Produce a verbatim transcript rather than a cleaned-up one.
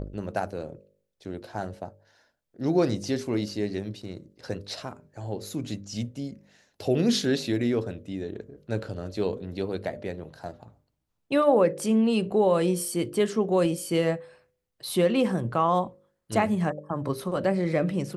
那么大的就是看法。如果你接触了一些人品很差，然后素质极低，同时学历又很低的人，那可能就你就会改变这种看法。因为我经历过一些，接触过一些学历很高、家庭条件很不错，但是人品素